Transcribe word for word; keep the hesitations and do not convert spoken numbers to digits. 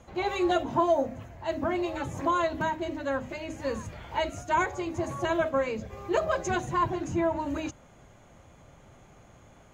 giving them hope and bringing a smile back into their faces and starting to celebrate. Look what just happened here when we